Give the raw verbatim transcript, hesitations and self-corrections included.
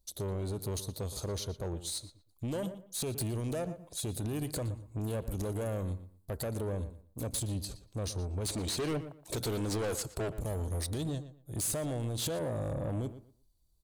что из этого что-то хорошее получится. Но все это ерунда, все это лирика. Я предлагаю покадрово обсудить нашу восьмую серию, которая называется «По праву рождения». И с самого начала мы